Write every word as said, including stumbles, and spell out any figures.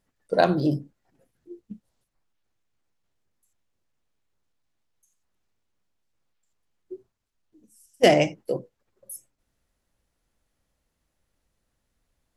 para mim. Certo.